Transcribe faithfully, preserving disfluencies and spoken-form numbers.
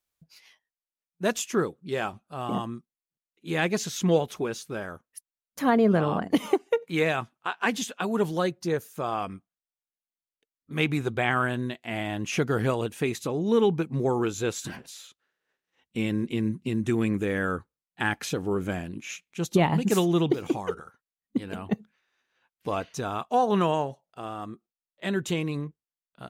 That's true. Yeah. Um, yeah. yeah, I guess a small twist there. Tiny little um, one. yeah. I, I just, I would have liked if um, maybe the Baron and Sugar Hill had faced a little bit more resistance in, in, in doing their acts of revenge, just to yes. make it a little bit harder, you know, but uh, all in all, um, entertaining, uh,